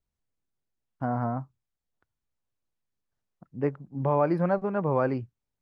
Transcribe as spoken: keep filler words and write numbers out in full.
हाँ हाँ। देख, भवाली सुना है तूने? भवाली।